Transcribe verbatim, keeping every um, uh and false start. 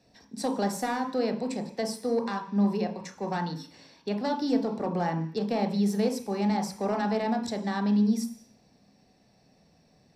Co klesá, to je počet testů a nově očkovaných. Jak velký je to problém? Jaké výzvy spojené s koronavirem před námi nyní